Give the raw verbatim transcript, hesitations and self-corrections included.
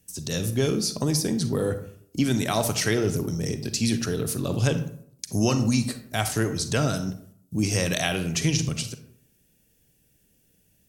the dev goes on these things, where even the alpha trailer that we made, the teaser trailer for Levelhead, one week after it was done, we had added and changed a bunch of things.